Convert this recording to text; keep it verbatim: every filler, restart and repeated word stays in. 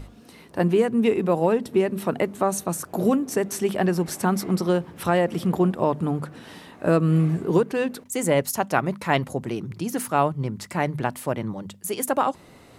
dann werden wir überrollt werden von etwas, was grundsätzlich an der Substanz unserer freiheitlichen Grundordnung ähm, rüttelt. Sie selbst hat damit kein Problem. Diese Frau nimmt kein Blatt vor den Mund. Sie ist aber auch